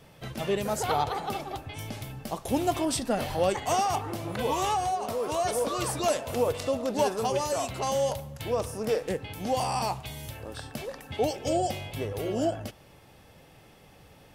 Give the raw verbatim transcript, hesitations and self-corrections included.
食べれますか？あ、こんな顔してたんや。かわいい。あー、うわー、うわー、すごいすごい。うわ、一口で全部いった。うわ、かわいい顔。うわ、すげえ。え、うわー。よし。お、お、いやいや、お。